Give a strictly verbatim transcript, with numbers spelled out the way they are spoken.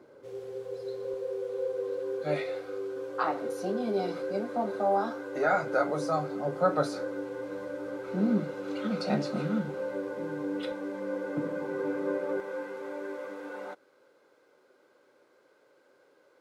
Hey. I haven't seen you in your uniform for a while. Yeah, that was uh, on purpose. Hmm, kind of turns me on.